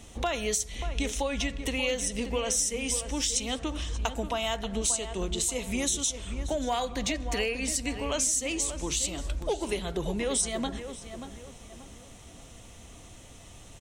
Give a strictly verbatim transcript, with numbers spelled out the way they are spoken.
país, que foi de treze vírgula seis por cento, acompanhado do setor de serviços, com alta de três vírgula seis por cento. O governador Romeu Zema